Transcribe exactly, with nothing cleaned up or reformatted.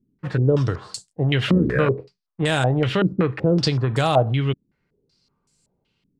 to numbers. In your first yeah. book, yeah, in your first book, Counting to God, you